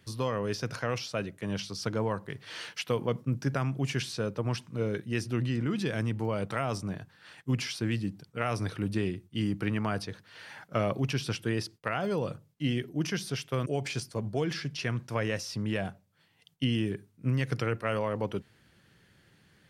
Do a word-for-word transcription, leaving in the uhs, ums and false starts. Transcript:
Здорово, если это хороший садик, конечно, с оговоркой, что ты там учишься тому, что есть другие люди, они бывают разные, учишься видеть разных людей и принимать их, учишься, что есть правила, и учишься, что общество больше, чем твоя семья, и некоторые правила работают.